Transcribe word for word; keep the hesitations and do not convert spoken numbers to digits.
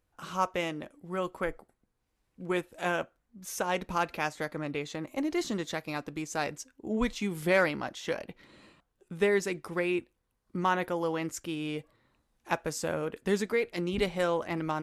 hop in real quick with a side podcast recommendation, in addition to checking out the B-sides, which you very much should. There's a great Monica Lewinsky episode. There's a great Anita Hill and Mon-